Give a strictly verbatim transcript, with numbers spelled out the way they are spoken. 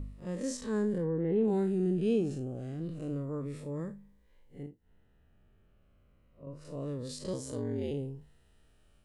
At this time, there were many more human beings in the land than there were before, and oh, while there were still some remaining.